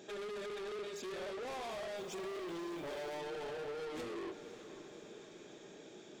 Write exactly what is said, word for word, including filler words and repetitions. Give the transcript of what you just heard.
谢万军侯。